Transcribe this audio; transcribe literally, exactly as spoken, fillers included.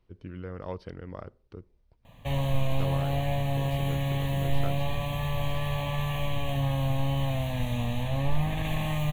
at de ville lave en aftale med mig, at der, der var en, der var sådan, det var sådan en chance.